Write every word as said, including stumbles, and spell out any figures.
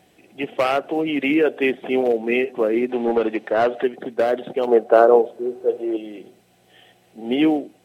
De fato, iria ter sim um aumento aí do número de casos. Teve cidades que aumentaram cerca de mil